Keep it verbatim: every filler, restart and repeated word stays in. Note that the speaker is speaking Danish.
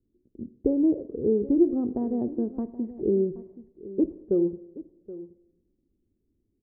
Denne, øh, dette program, der er det altså faktisk øh, et sted.